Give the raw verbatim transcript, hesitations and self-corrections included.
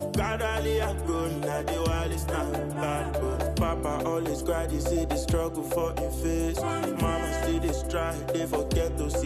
Gradually I've grown, now the world is not bad, but Papa always cried, he see the struggle for his face. Mama still they strive, they forget to see